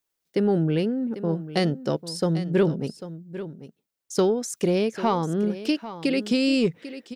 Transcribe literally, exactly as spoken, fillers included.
til mumling og endte opp som brumming. Så skrek hanen kikkeliky,